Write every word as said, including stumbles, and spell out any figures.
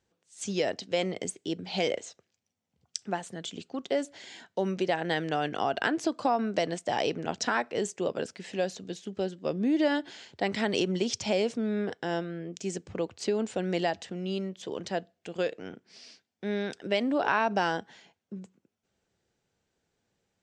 wenn es eben hell ist. Was natürlich gut ist, um wieder an einem neuen Ort anzukommen. Wenn es da eben noch Tag ist, du aber das Gefühl hast, du bist super, super müde, dann kann eben Licht helfen, ähm, diese Produktion von Melatonin zu unterdrücken. Wenn du aber